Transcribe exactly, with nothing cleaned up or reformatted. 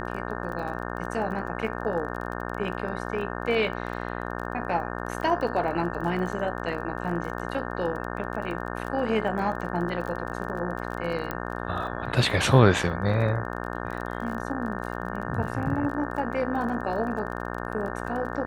っていうところが実はなんか結構影響していて、なんかスタートからなんかマイナスだったような感じってちょっとやっぱり不公平だなって感じることがすごい多くて。あまあ確かにそうですよね。ね、そうなんですよね。その中でまあなんか音楽を使うと